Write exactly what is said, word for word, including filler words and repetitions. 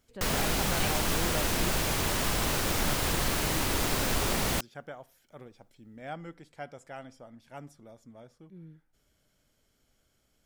Das kann man auch so oder so. Also ich habe ja auch, also ich habe viel mehr Möglichkeit, das gar nicht so an mich ranzulassen, weißt du? Mhm.